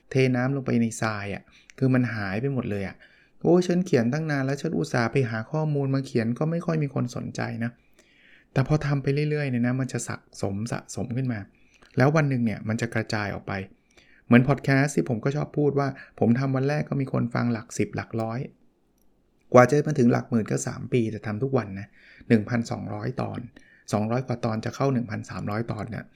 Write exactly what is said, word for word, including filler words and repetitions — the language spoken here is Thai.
เทน้ำลงไปในทรายอ่ะคือมันหายไปหมดเลยอ่ะโอ้ฉันเขียนตั้งนานแล้วฉันอุตส่าห์ไปหาข้อมูลมาเขียนก็ไม่ค่อยมีคนสนใจนะแต่พอทำไปเรื่อยๆเนี่ยนะมันจะสะสมสะสมขึ้นมาแล้ววันนึงเนี่ยมันจะกระจายออกไปเหมือนพอดแคสต์ที่ผมก็ชอบพูดว่าผมทำวันแรกก็มีคนฟังหลักสิบหลักร้อยกว่าจะมาถึงหลักหมื่นก็สามปีแต่ทำทุกวันนะ หนึ่งพันสองร้อย ตอนสองร้อยกว่าตอนจะเข้า หนึ่งพันสามร้อย ตอนเนี่ย